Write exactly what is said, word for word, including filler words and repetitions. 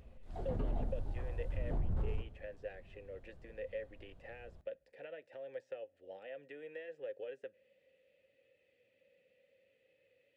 don't talk about doing the everyday transaction or just doing the everyday task, but kind of like telling myself why I'm doing this, like what is the